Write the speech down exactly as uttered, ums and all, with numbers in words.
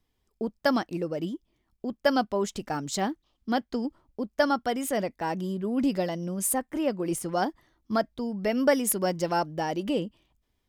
ಉತ್ತಮ ಇಳುವರಿ, ಉತ್ತಮ ಪೌಷ್ಟಿಕಾಂಶ ಮತ್ತು ಉತ್ತಮ ಪರಿಸರಕ್ಕಾಗಿ ರೂಢಿಗಳನ್ನು ಸಕ್ರಿಯಗೊಳಿಸುವ ಮತ್ತು ಬೆಂಬಲಿಸುವ ಜವಾಬ್ದಾರಿಗೆ